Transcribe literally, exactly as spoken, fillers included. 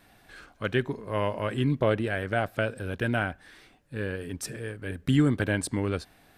Og, det, og, og InBody er i hvert fald, altså den er øh, en bioimpedansmåler,